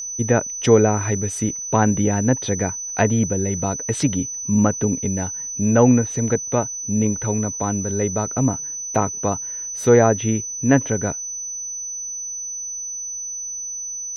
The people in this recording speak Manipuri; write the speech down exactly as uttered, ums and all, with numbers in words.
ꯗ ꯆꯣꯂꯥ ꯍꯥꯏꯕꯁꯤ ꯄꯥꯟꯗ꯭ꯌꯥ ꯅꯠꯇ꯭ꯔꯒ ꯑꯔꯤꯕ ꯂꯩꯕꯥꯛ ꯑꯁꯤꯒꯤ ꯃꯇꯨꯡ ꯏꯟꯅ ꯅꯧꯅ ꯁꯦꯝꯒꯠꯄ ꯅꯤꯡꯊꯧꯅ ꯄꯥꯟꯕ ꯂꯩꯕꯥꯛ ꯑꯃ ꯇꯥꯛꯄ ꯁꯣꯌꯥꯓꯤ ꯅꯠꯇ꯭ꯔꯒ